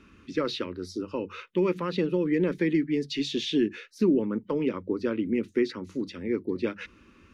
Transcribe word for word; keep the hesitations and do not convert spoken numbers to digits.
比较小的时候，都会发现说，原来菲律宾其实是是我们东亚国家里面非常富强一个国家。